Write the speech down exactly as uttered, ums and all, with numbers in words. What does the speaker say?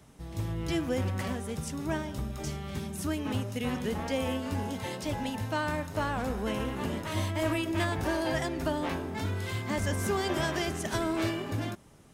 Do it 'cause it's right. Swing me through the day. Take me far, far away. Every knuckle and bone has a swing of its own.